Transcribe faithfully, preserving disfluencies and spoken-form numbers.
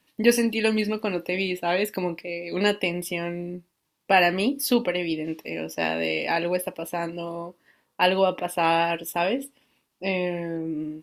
Yo sentí lo mismo cuando te vi, ¿sabes? Como que una tensión para mí súper evidente, o sea, de algo está pasando, algo va a pasar, ¿sabes? Em,